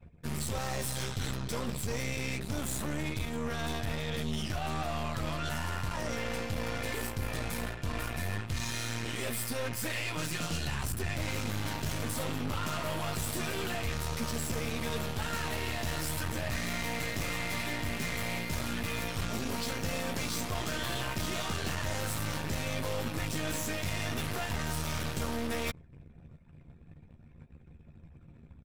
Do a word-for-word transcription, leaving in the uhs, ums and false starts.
Don't take the free ride in your own life. Yesterday was your last day, and tomorrow was too late. Could you say goodbye yesterday? Would you live each moment like your last? Label pictures in the past. Don't make